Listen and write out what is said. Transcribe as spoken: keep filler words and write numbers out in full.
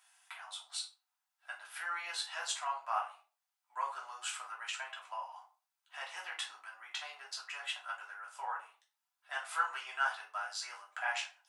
councils, and the furious, headstrong body, broken loose from the restraint of law, had hitherto been retained in subjection under their authority, and firmly united by zeal and passion.